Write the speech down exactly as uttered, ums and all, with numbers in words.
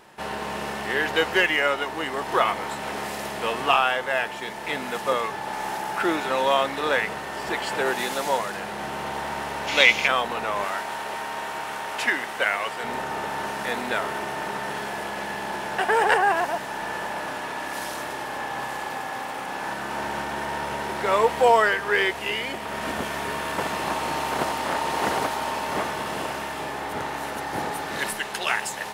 Here's the video that we were promised. The live action in the boat, cruising along the lake, six thirty in the morning. Lake Almanor, two thousand nine. Go for it, Ricky. It's the classic.